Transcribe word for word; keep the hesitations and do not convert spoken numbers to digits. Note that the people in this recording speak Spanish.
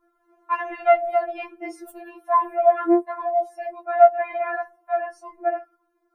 Para los dientes utilizan los lanzados para traer a la sombra.